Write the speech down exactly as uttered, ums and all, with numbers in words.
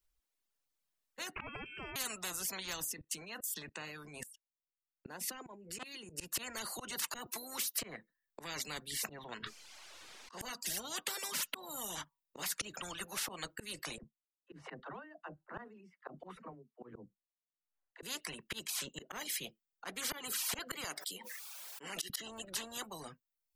Это легенда, засмеялся птенец, слетая вниз. На самом деле детей находят в капусте, важно объяснил он. Вот вот оно что! Воскликнул лягушонок Квикли. И все трое отправились к капустному полю. Квикли, Пикси и Альфи обижали все грядки, но детей нигде не было.